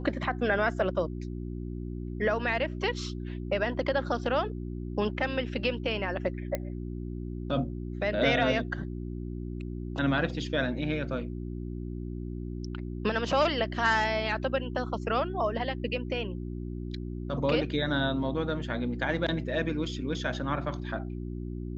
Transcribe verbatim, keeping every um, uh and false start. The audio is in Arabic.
ممكن تتحط من انواع السلطات. لو معرفتش يبقى انت كده الخسران، ونكمل في جيم تاني على فكرة. طب فانت ايه آه رأيك؟ انا ما عرفتش فعلا ايه هي. طيب ما انا مش هقول لك، هيعتبر انت الخسران واقولها لك في جيم تاني. طب بقول اوكي لك ايه، انا الموضوع ده مش عاجبني، تعالي بقى نتقابل وش لوش عشان اعرف اخد حقي.